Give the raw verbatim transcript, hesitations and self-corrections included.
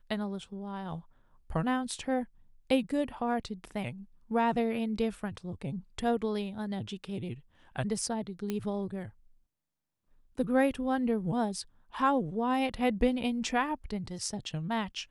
in a little while, pronounced her a good-hearted thing, rather indifferent-looking, totally uneducated, and decidedly vulgar. The great wonder was how Wyatt had been entrapped into such a match,